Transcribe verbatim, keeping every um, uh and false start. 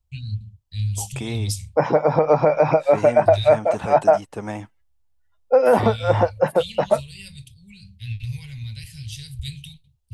الأسطورة اوكي. مثلا. فهمت فهمت الحتة دي، تمام. ففي نظرية بتقول إن هو لما دخل شاف بنته